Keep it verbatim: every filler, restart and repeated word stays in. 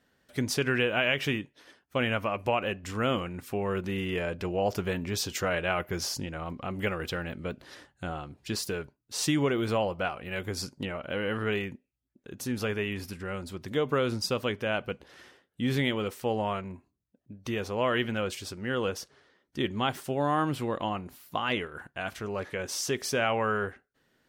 considered it. I actually, funny enough, I bought a drone for the uh, DeWalt event just to try it out because, you know, I'm, I'm going to return it, but um, just to see what it was all about, you know, because, you know, everybody, it seems like they use the drones with the GoPros and stuff like that, but using it with a full-on D S L R, even though it's just a mirrorless, dude, my forearms were on fire after like a six-hour